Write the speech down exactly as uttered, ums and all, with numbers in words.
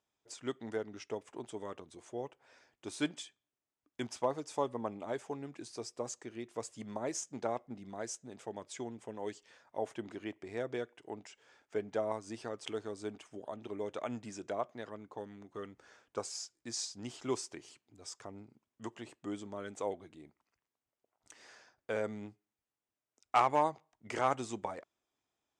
Lücken werden gestopft und so weiter und so fort. Das sind im Zweifelsfall, wenn man ein iPhone nimmt, ist das das Gerät, was die meisten Daten, die meisten Informationen von euch auf dem Gerät beherbergt. Und wenn da Sicherheitslöcher sind, wo andere Leute an diese Daten herankommen können, das ist nicht lustig. Das kann wirklich böse mal ins Auge gehen. Ähm, aber gerade so bei